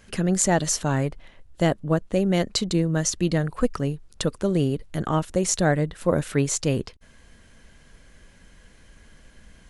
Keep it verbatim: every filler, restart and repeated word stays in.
Becoming satisfied that what they meant to do must be done quickly, took the lead, and off they started for a free state.